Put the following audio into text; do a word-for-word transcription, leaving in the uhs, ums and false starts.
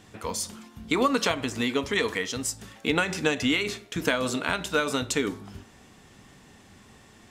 Olympiacos. He won the Champions League on three occasions, in nineteen ninety-eight, two thousand and two thousand two.